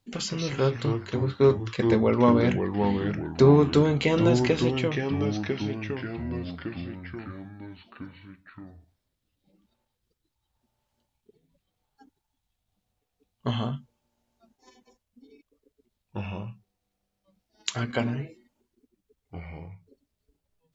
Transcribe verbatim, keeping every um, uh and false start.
Pasando el rato, que busco que te vuelvo a ver. ¿Tú, tú en qué andas? ¿Qué has hecho? ¿Qué andas? ¿Qué has hecho? Ajá, ajá. Ah, caray. Ajá.